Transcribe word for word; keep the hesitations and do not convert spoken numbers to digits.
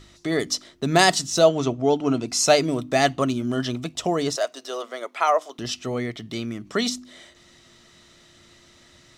Spirits. The match itself was a whirlwind of excitement, with Bad Bunny emerging victorious after delivering a powerful destroyer to Damian Priest.